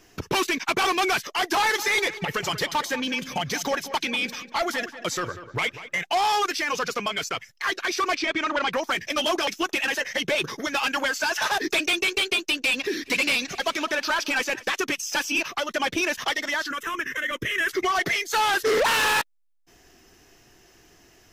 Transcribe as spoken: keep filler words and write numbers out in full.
posting about Among Us. I'm tired of seeing it. My friends on TikTok send me memes. On Discord, it's fucking memes. I was in a server, right? And all of the channels are just Among Us stuff. I, I showed my champion underwear to my girlfriend, and the logo, I flipped it, and I said, hey, babe, when the underwear says, ding, ding, ding, ding, ding, ding, ding, ding, ding, ding. I fucking looked at a trash can. I said, that's a bit sussy. I looked at my penis. I think of the astronaut's helmet, and I go, penis, more like penis.